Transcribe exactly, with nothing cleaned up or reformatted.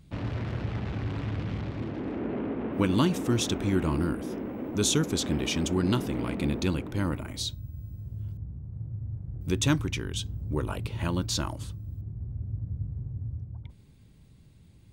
When life first appeared on Earth, the surface conditions were nothing like an idyllic paradise. The temperatures were like hell itself.